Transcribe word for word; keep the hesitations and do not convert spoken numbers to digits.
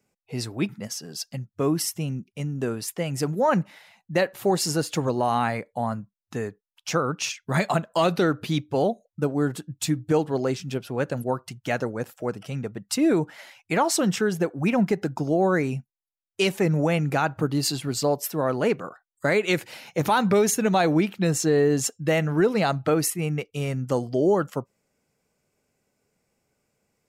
his weaknesses and boasting in those things. And one, that forces us to rely on the church, right? On other people that we're to build relationships with and work together with for the kingdom. But two, it also ensures that we don't get the glory if and when God produces results through our labor, right? If if I'm boasting in my weaknesses, then really I'm boasting in the Lord for